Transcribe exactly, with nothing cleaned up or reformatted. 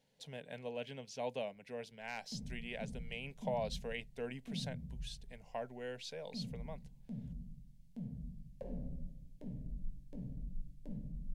Ultimate and The Legend of Zelda Majora's Mask three D as the main cause for a thirty percent boost in hardware sales for the month.